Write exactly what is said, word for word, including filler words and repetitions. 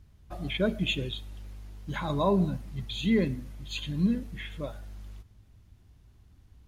ишәаҭәеишьаз иҳалалны, ибзианы, ицқьаны ишәфа.